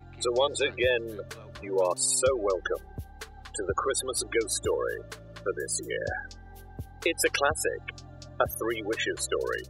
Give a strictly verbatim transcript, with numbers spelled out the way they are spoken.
So once again, you are so welcome to the Christmas ghost story for this year. It's a classic, a three wishes story,